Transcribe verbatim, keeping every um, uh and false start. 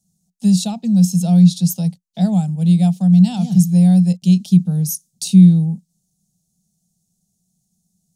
The shopping list is always just like, Erwan, what do you got for me now? Because yeah. they are the gatekeepers to